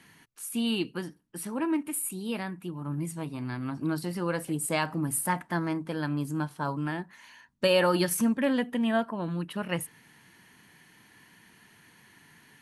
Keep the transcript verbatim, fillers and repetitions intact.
Sí, pues seguramente sí eran tiburones ballenas. No, no estoy segura si sea como exactamente la misma fauna, pero yo siempre le he tenido como mucho respeto